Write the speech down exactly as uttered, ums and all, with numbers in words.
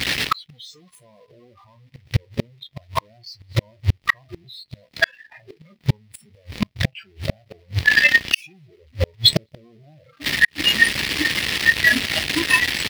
So far, all hung buildings on grass and lawn and puddles that had it not been for their perpetual babbling, few would have noticed that they were there.